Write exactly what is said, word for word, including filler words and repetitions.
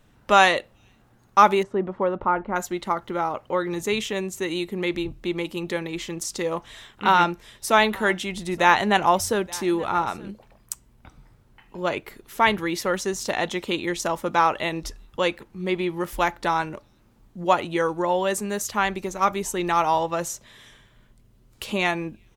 But obviously before the podcast, we talked about organizations that you can maybe be making donations to. Mm-hmm. Um, so I encourage you to do that. And then also to, um, like, find resources to educate yourself about and, like, maybe reflect on what your role is in this time, because obviously not all of us can